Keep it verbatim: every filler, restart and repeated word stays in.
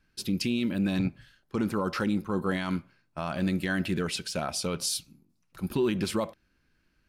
existing team and then put them through our training program uh, and then guarantee their success. So it's completely disruptive